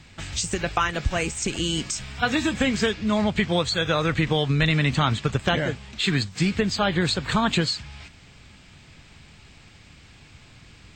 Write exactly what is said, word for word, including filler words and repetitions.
She said to find a place to eat. Now, these are things that normal people have said to other people many, many times. But the fact yeah. that she was deep inside your subconscious